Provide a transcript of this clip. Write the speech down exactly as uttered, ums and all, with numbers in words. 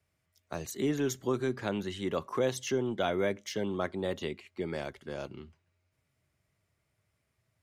Als Eselsbrücke kann sich jedoch Question, Direction, Magnetic gemerkt werden.